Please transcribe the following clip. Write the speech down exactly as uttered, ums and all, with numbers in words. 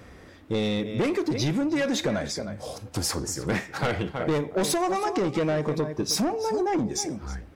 えー、勉強って自分でやるしかないですよね。本当にそうですよね。はい。で、教わらなきゃいけないことってそんなにないんですよ。はい。